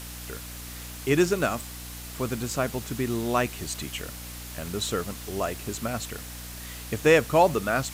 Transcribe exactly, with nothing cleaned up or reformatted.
It is enough for the disciple to be like his teacher, and the servant like his master. If they have called the master